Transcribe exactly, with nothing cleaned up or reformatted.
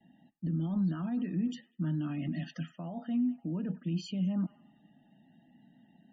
De man naaide út, mar nei in efterfolging koe de plysje him.